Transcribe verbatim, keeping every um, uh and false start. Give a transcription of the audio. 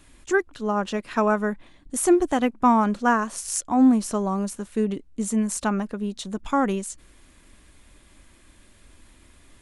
Strict logic, however, the sympathetic bond lasts only so long as the food is in the stomach of each of the parties.